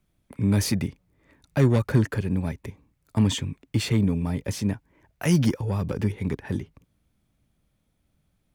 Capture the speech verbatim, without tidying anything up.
ꯉꯁꯤꯗꯤ ꯑꯩ ꯋꯥꯈꯜ ꯈꯔ ꯅꯨꯡꯉꯥꯏꯇꯦ ꯑꯃꯁꯨꯡ ꯏꯁꯩ-ꯅꯣꯡꯃꯥꯏ ꯑꯁꯤꯅ ꯑꯩꯒꯤ ꯑꯋꯥꯕ ꯑꯗꯨ ꯍꯦꯟꯒꯠꯍꯜꯂꯤ꯫